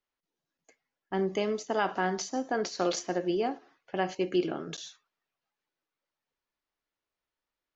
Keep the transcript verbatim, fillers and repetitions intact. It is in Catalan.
En temps de la pansa tan sols servia per a fer pilons.